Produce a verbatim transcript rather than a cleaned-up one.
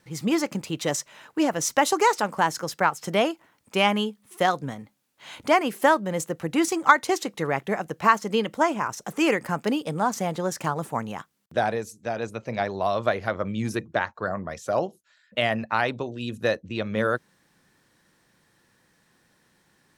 whose music can teach us, we have a special guest on Classical Sprouts today, Danny Feldman. Danny Feldman is the producing artistic director of the Pasadena Playhouse, a theater company in Los Angeles, California. That is that is the thing I love. I have a music background myself, and I believe that the American